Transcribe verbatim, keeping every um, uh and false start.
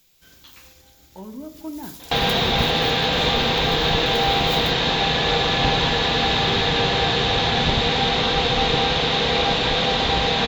Olwokuna